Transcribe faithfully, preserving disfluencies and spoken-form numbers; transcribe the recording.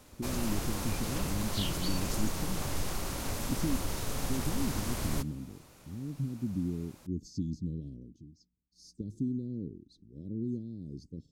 I've had to deal with seasonal allergies. Stuffy nose, watery eyes, the